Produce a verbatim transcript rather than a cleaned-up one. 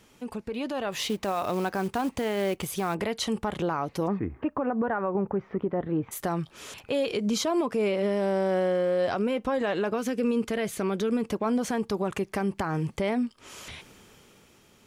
In quel periodo era uscita una cantante che si chiama Gretchen Parlato, sì, che collaborava con questo chitarrista, e diciamo che eh, a me poi la, la cosa che mi interessa maggiormente quando sento qualche cantante